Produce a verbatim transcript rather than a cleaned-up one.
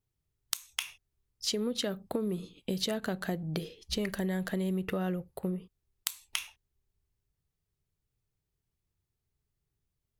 Kimu kya kkumi ekyakakadde kyenkanankana emitwalo kkumi.